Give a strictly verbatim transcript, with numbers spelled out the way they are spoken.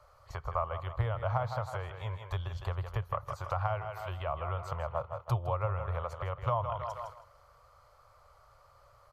sett att alla är grupperade. Här känns det inte lika viktigt faktiskt, utan här flyger alla runt som jävla dårar under hela spelplanen liksom.